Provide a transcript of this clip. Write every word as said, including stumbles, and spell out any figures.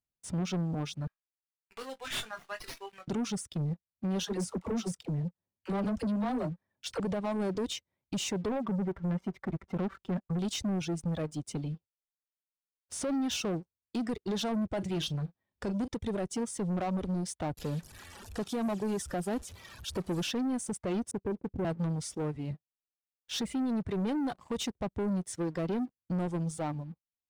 С мужем можно было больше назвать условно дружескими, нежели супружескими, но она понимала, что годовалая дочь еще долго будет вносить корректировки в личную жизнь родителей. Сон не шел, Игорь лежал неподвижно, как будто превратился в мраморную статую. Как я могу ей сказать, что повышение состоится только при одном условии? Шефиня непременно хочет пополнить свой гарем новым замом.